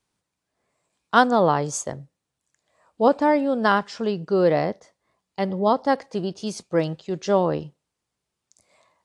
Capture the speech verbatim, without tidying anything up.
Analyze them. What are you naturally good at, and what activities bring you joy?